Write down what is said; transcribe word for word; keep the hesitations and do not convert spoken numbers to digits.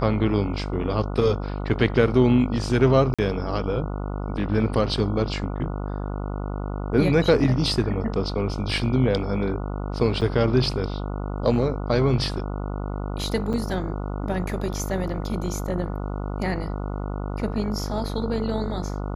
kangol olmuş böyle. Hatta köpeklerde onun izleri vardı yani hala. Birbirlerini parçaladılar çünkü. Dedim ne kadar ilginç dedim hatta sonrasında. Düşündüm yani hani sonuçta kardeşler. Ama hayvan işte. İşte bu yüzden ben köpek istemedim, kedi istedim. Yani köpeğin sağ solu belli olmaz.